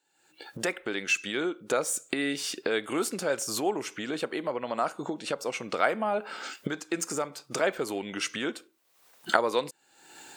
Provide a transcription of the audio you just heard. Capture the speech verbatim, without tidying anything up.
Deckbuilding-Spiel, das ich äh, größtenteils solo spiele. Ich habe eben aber nochmal nachgeguckt. Ich habe es auch schon dreimal mit insgesamt drei Personen gespielt. Aber sonst